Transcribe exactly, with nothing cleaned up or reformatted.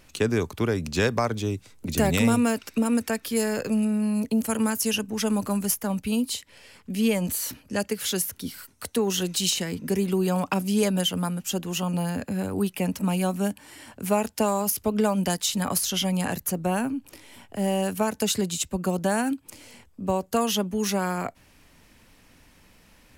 Kiedy, o której, gdzie bardziej, gdzie tak, mniej? Tak, mamy, mamy takie mm, informacje, że burze mogą wystąpić, więc dla tych wszystkich, którzy dzisiaj grillują, a wiemy, że mamy przedłużony weekend majowy, warto spoglądać na ostrzeżenia R C B, e, warto śledzić pogodę, bo to, że burza